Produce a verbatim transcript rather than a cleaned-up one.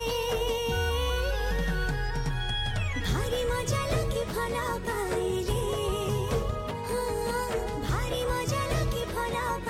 भारी मजा लागे भला पाइले, भारी मजा लागे भला